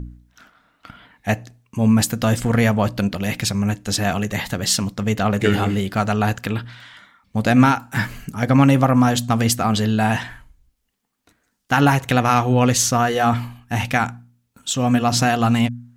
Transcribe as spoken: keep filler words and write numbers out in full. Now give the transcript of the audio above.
Et mun mielestä toi Furia-voitto nyt oli ehkä semmoinen, että se oli tehtävissä, mutta Vita oli Kyllä. ihan liikaa tällä hetkellä. Mutta en mä, aika moni varmaan just Navista on silleen tällä hetkellä vähän huolissaan ja ehkä Suomi-laseella, niin